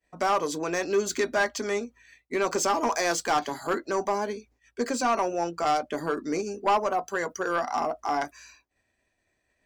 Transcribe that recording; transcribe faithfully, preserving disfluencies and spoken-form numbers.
about is when that news get back to me, you know, because I don't ask God to hurt nobody, because I don't want God to hurt me. Why would I pray a prayer I, I